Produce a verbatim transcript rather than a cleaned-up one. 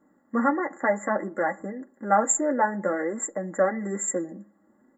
Muhammad Faisal Ibrahim, Lau Siew Lang Doris, and John Le Seng.